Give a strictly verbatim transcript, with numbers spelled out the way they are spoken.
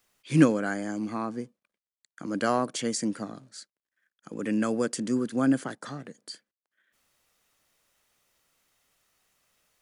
You know what I am, Harvey. I'm a dog chasing cars. I wouldn't know what to do with one if I caught it.